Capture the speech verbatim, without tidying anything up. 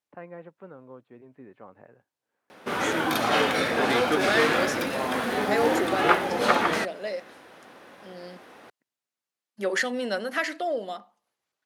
他应该是不能够决定自己的状态的。主观认同性没有主观认同性，人类，嗯，有生命的，那它是动物吗？